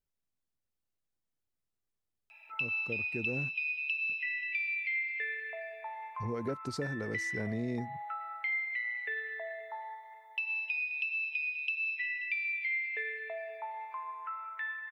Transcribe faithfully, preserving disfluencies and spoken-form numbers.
فكر كده. هو اجابته سهلة بس يعني ايه.